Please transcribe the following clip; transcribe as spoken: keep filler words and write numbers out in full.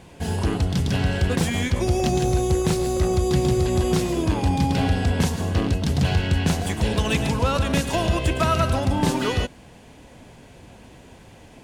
Du coup, tu cours dans les couloirs du métro, tu pars à ton bout.